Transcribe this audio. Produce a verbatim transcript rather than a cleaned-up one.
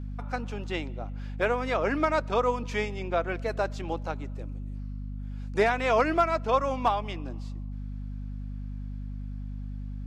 악한 존재인가, 여러분이 얼마나 더러운 죄인인가를 깨닫지 못하기 때문이에요. 내 안에 얼마나 더러운 마음이 있는지.